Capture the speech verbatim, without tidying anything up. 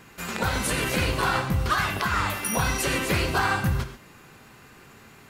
One, two, three, four, high five. One, two, three, four.